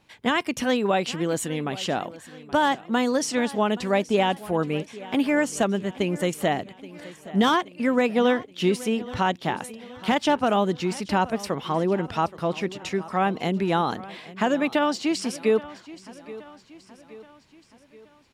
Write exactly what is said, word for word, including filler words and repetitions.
Now, I could tell you why you should be listening to my show, but my listeners wanted to write the ad for me, and here are some of the things they said. Not your regular juicy podcast. Catch up on all the juicy topics from Hollywood and pop culture to true crime and beyond. Heather McDonald's Juicy Scoop.